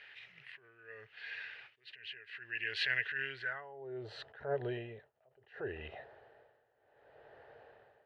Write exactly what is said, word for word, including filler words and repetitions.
for uh, listeners here at Free Radio Santa Cruz, Al is currently up a tree.